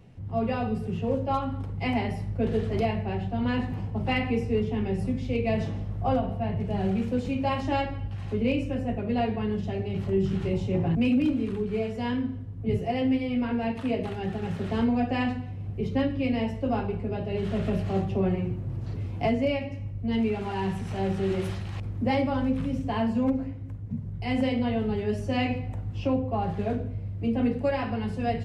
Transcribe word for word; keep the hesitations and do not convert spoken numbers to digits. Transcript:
Ahogy augusztus óta ehhez kötött egy Elfás Tamás a felkészülésemhez szükséges alapfeltételek biztosítását, hogy részt veszek a világbajnokság népszerűsítésében. Még mindig úgy érzem, hogy az eredményeimmel már kiérdemeltem ezt a támogatást, és nem kéne ezt további követelésekhez kapcsolni. Ezért nem írom alá ezt a szerződést. De egy valamit tisztázzunk, ez egy nagyon nagy összeg, sokkal több, mint amit korábban a szövetség